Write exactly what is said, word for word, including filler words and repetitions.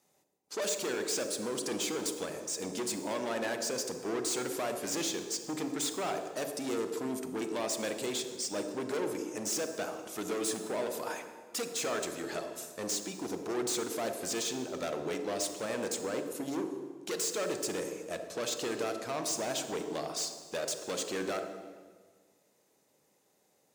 PlushCare accepts most insurance plans and gives you online access to board-certified physicians who can prescribe F D A-approved weight loss medications like Wegovy and Zepbound for those who qualify. Take charge of your health and speak with a board-certified physician about a weight loss plan that's right for you. Get started today at plushcare.com slash weight loss. That's plushcare dot com.